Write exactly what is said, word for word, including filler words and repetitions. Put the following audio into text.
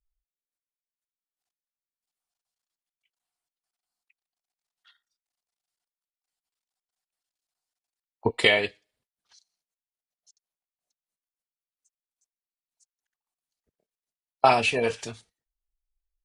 Ok. Ah, certo.